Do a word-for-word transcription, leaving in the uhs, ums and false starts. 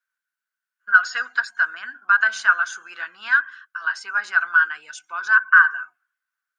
En el seu testament va deixar la sobirania a la seva germana i esposa Ada.